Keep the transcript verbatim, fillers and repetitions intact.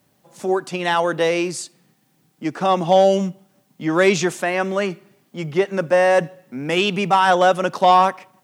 fourteen-hour days. You come home, you raise your family, you get in the bed maybe by eleven o'clock.